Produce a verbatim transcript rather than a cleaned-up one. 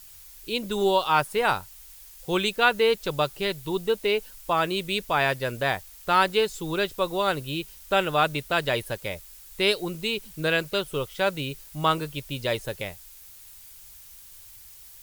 हिंदुएं आसेआ होलिका दे चबक्खै दुद्ध ते पानी बी पाया जंदा ऐ तां जे सूरज भगवान गी धन्नवाद दित्ता जाई सकै ते उं'दी नरंतर सुरक्षा दी मंग कीती जाई सकै।